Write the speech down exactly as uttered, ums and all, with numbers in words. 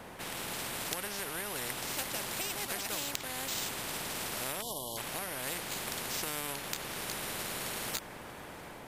What is it really? It's a paintbrush. No... paintbrush. Oh, alright. So...